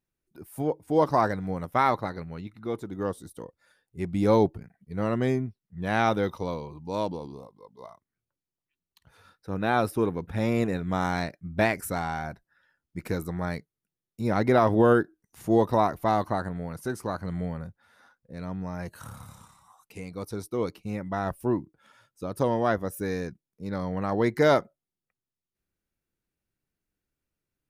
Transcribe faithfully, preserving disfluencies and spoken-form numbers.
four, four o'clock in the morning, five o'clock in the morning. You could go to the grocery store. It'd be open. You know what I mean? Now they're closed. Blah, blah, blah, blah, blah. So now it's sort of a pain in my backside because I'm like, you know, I get off work four o'clock, five o'clock in the morning, six o'clock in the morning. And I'm like, can't go to the store. Can't buy fruit. So I told my wife, I said, you know, when I wake up,